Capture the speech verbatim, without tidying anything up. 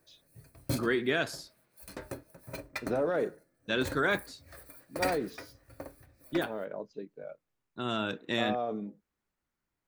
Great guess. Is that right? That is correct. Nice. Yeah. All right, I'll take that. Uh, and um,